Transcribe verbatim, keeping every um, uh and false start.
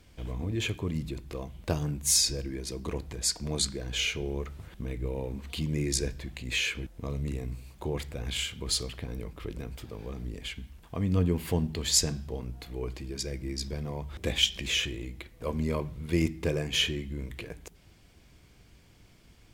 Hogy, és akkor így jött a táncszerű, ez a groteszk mozgássor, meg a kinézetük is, hogy valamilyen kortárs boszorkányok, vagy nem tudom, valami ilyesmi. Ami nagyon fontos szempont volt így az egészben, a testiség, ami a védtelenségünket